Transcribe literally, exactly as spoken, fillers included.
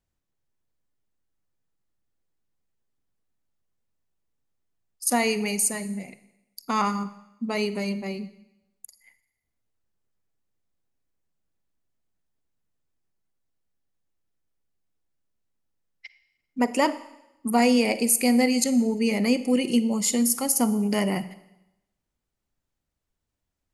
सही में सही में। हाँ वही वही वही। मतलब वही है इसके अंदर, ये जो मूवी है ना, ये पूरी इमोशंस का समुंदर है।